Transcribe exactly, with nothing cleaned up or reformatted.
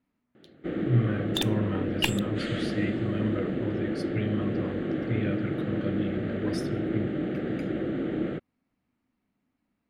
McDormand is an associate member of the Experimental Theatre Company in West Virginia.